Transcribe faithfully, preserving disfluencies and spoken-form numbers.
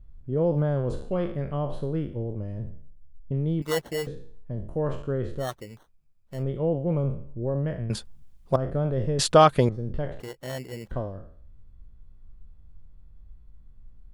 The old man was quite an obsolete old man, in knee breeches and coarse grey stockings, and the old woman wore mittens, like unto his stockings in texture and in colour.